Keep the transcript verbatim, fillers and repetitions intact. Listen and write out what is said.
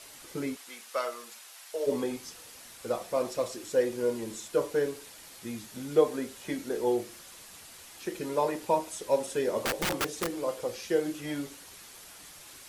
completely banned all meat with that fantastic sage and onion stuffing. These lovely cute little chicken lollipops. Obviously I've got one missing like I showed you